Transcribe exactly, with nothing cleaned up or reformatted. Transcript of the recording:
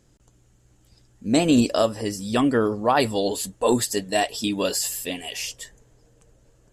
Many of his younger rivals boasted that he was finished.